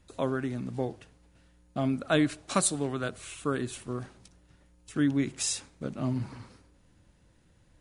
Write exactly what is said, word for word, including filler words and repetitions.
already in the boat. Um, I've puzzled over that phrase for three weeks, but um,